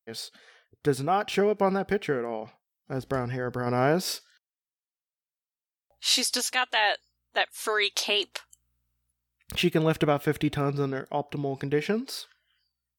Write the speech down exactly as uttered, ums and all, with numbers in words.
does not show up on that picture at all as brown hair, brown eyes. She's just got that, that furry cape. She can lift about fifty tons under optimal conditions.